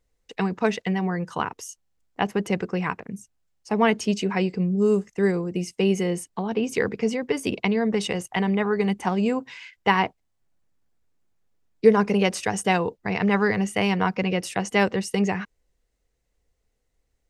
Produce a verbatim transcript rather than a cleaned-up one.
and we push, and then we're in collapse. That's what typically happens. So I want to teach you how you can move through these phases a lot easier because you're busy and you're ambitious. And I'm never going to tell you that you're not going to get stressed out, right? I'm never going to say I'm not going to get stressed out. There's things that